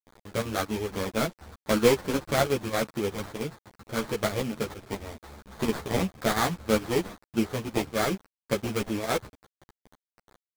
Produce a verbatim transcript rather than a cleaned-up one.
Lockdown लागू हो जाएगा और लोग सिर्फ चार बजे बाद की वजह से घर से बाहर निकल सकते हैं। सिर्फ काम, वर्जिश, दूसरों की देखभाल, कभी वजूहात